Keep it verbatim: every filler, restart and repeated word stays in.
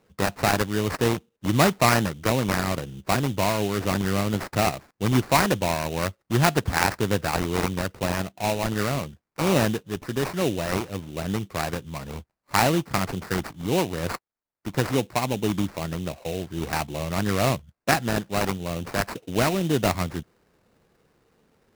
debt side of real estate, you might find that going out and finding borrowers on your own is tough. When you find a borrower, you have the task of evaluating their plan all on your own. And the traditional way of lending private money highly concentrates your risk because you'll probably be funding the whole rehab loan on your own. That meant writing loan checks well into the hundreds